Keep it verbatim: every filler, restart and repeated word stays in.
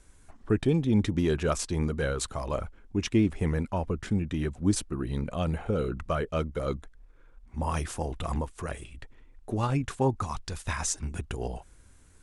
Pretending to be adjusting the bear's collar, which gave him an opportunity of whispering unheard by Uggug, "My fault, I'm afraid. Quite forgot to fasten the door."